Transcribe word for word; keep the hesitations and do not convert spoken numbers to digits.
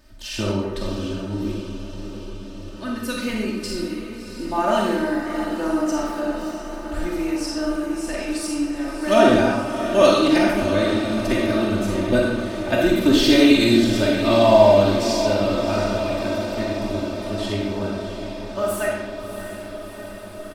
show or television or movie. Well, it's okay to model your villains off of previous villains that you've seen there already. Oh yeah. Well, you have to, right? You take elements in. But I think cliche is just like, oh, it's, uh, I don't know, I can't think of a cliche word. Well, it's like,